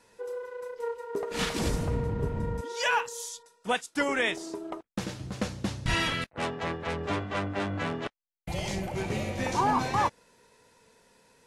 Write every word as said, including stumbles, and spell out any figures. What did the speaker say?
Yes! Let's do this!